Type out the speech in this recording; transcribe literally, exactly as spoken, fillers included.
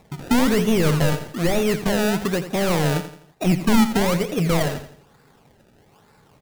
Hear the deer bark while returning to the tower and come toward a bear.